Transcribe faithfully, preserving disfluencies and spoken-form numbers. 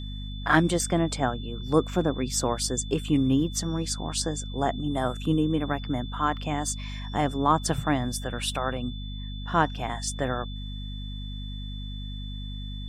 I'm just going to tell you, look for the resources. If you need some resources, let me know. If you need me to recommend podcasts, I have lots of friends that are starting podcasts that are